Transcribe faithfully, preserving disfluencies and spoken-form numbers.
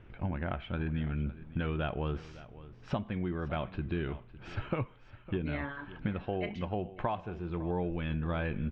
Oh my gosh, I didn't even know that was something we were about to do. So, you know, yeah. I mean, the whole the whole process is a whirlwind, right? And